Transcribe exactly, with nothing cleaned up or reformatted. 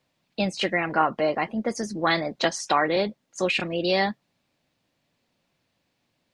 Instagram got big. I think this is when it just started, social media.